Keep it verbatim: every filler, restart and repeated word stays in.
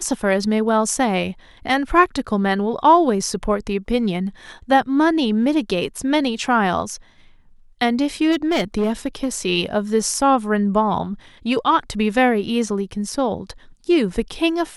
philosophers may well say, and practical men will always support the opinion, that money mitigates many trials. And if you admit the efficacy of this sovereign balm, you ought to be very easily consoled, you, the king of